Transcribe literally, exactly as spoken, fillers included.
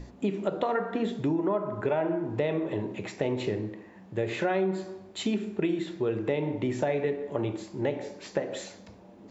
If authorities do not grant them an extension, the shrine's chief priest will then decide on its next steps.